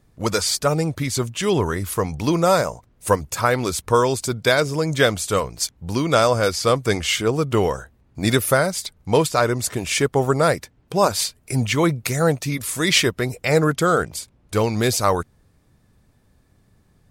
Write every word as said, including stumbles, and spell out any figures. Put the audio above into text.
with a stunning piece of jewelry from Blue Nile. From timeless pearls to dazzling gemstones, Blue Nile has something she'll adore. Need it fast? Most items can ship overnight. Plus, enjoy guaranteed free shipping and returns. Don't miss our